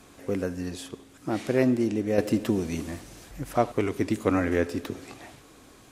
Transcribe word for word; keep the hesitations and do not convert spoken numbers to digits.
quella di Gesù. Ma prendi le beatitudini e fa quello che dicono le beatitudini.